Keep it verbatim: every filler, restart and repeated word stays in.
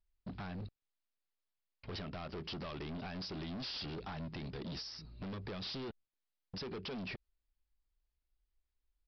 安。我想大家都知道，临安是临时安定的意思，那么表示这个政权